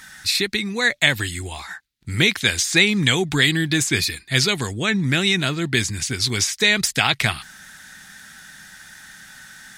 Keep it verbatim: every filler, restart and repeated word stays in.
Shipping wherever you are. Make the same no-brainer decision as over one million other businesses with Stamps dot com.